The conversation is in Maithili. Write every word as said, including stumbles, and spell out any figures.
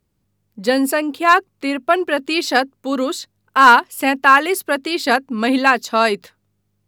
जनसंख्याक तिरपन प्रतिशत पुरुष आ सैंतालिस प्रतिशत महिला छथि।